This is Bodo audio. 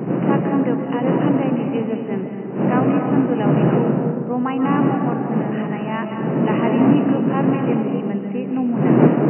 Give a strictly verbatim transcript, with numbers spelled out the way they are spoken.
सानदोब आरो फान्दायनि गेजेरजों गावनि सानबोलावरिखौ रमायना महर होनो हानाया लाहारीनि गोफार मेलेमनि मोनसे नमुना।